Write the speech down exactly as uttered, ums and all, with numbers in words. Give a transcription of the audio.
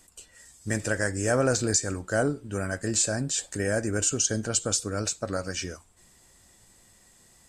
Mentre que guiava l'església local, durant aquells anys creà diversos centres pastorals per la regió.